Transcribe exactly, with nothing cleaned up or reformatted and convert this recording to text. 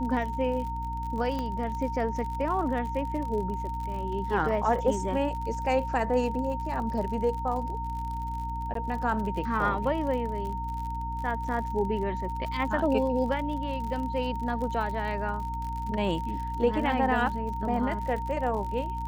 घर से वही घर से चल सकते हैं और घर से फिर हो भी सकते हैं ये ये हाँ, तो ऐसी और चीज है। इसमें इसका एक फायदा ये भी है कि आप घर भी देख पाओगे और अपना काम भी देख हाँ पाओगे। वही वही वही साथ साथ वो भी कर सकते हैं। ऐसा हाँ, तो हो, क्योंकि होगा नहीं कि एकदम से इतना कुछ आ जाएगा, नहीं, है लेकिन ना, अगर एकदम आप से तो मेहनत बाहर करते रहोगे